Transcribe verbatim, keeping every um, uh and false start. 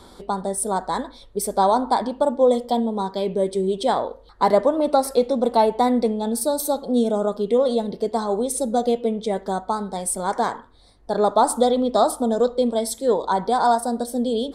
Di pantai selatan, wisatawan tak diperbolehkan memakai baju hijau. Adapun mitos itu berkaitan dengan sosok Nyi Roro Kidul yang diketahui sebagai penjaga pantai selatan. Terlepas dari mitos, menurut tim rescue ada alasan tersendiri